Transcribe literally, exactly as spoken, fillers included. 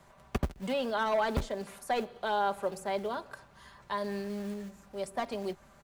doing our addition side, uh, from side work, and we're starting with